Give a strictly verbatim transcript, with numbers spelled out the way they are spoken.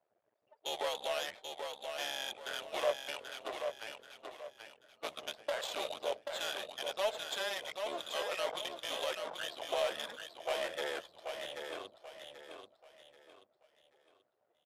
about life, about life, and, and what I feel, what I feel, what I feel. But the Mistake Show is off the chain, and it's off the chain because I, and I really feel like the reason why it, why it has, why it has.